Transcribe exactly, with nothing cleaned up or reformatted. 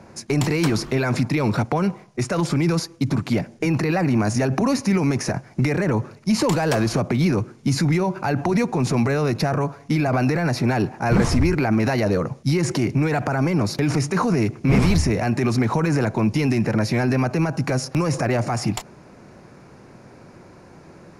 entre ellos el anfitrión Japón, Estados Unidos y Turquía. Entre lágrimas y al puro estilo mexa, Guerrero hizo gala de su apellido y subió al podio con sombrero de charro y la bandera nacional al recibir la medalla de oro. Y es que no era para menos, el festejo de medirse ante los mejores de la contienda internacional de matemáticas no es tarea fácil.